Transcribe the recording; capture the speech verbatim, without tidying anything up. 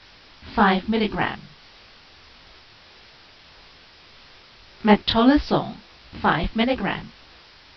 five milligram. Metolazone, five milligram.